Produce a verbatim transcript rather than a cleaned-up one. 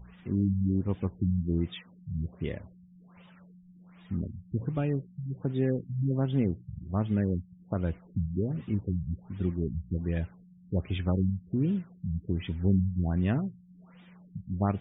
i po prostu mówić je. No, to chyba jest w zasadzie najważniejsze. Ważne jest stawiać sobie i to drugie sobie jakieś warunki, jakieś wymagania. Warto